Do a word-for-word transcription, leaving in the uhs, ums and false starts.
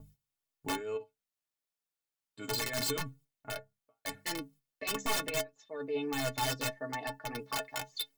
We'll do this again soon. All right. Bye. And thanks in advance for being my advisor for my upcoming podcast.